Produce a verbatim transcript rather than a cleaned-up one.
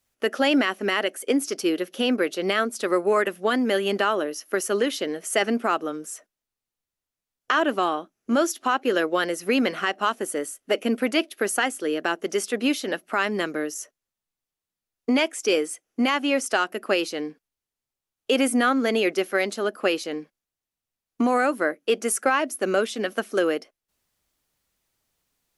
The Clay Mathematics Institute of Cambridge announced a reward of one million dollars for solution of seven problems. Out of all, most popular one is Riemann hypothesis that can predict precisely about the distribution of prime numbers. Next is Navier-Stokes equation. It is nonlinear differential equation. Moreover, it describes the motion of the fluid.